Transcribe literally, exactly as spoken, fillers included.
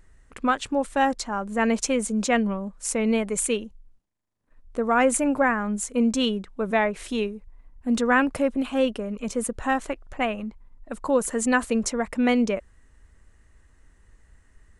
much more fertile than it is in general so near the sea. The rising grounds, indeed, were very few, and around Copenhagen it is a perfect plain, of course has nothing to recommend it.